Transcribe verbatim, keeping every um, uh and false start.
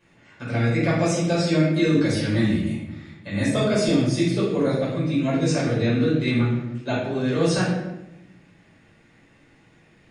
a través de capacitación y educación en línea. En esta ocasión, Sixto Porras va a continuar desarrollando el tema La poderosa